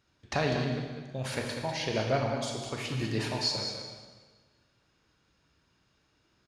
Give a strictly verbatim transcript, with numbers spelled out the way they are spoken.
Taïb ont fait pencher la balance au profit des défenseurs.